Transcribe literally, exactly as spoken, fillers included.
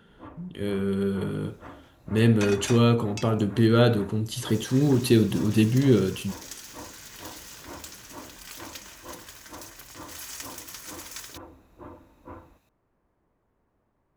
Euh, même, euh, tu vois, quand on parle de P E A, de compte titre et tout, tu sais, au, au début, euh, tu...